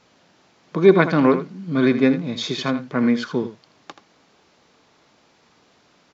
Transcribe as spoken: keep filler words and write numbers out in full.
Bukit Panjang Road, Meridian and Xishan Primary School.